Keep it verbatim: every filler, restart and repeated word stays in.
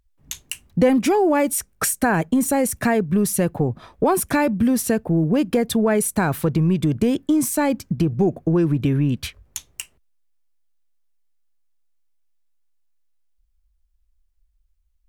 dem draw white star inside sky blue circle. One sky blue circle wey get white star for the middle dey inside the book wey we dey read.